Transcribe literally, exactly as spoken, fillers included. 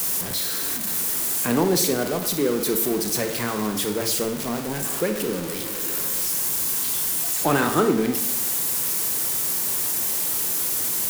And honestly, I'd love to be able to afford to take Caroline to a restaurant like that regularly. On our honeymoon,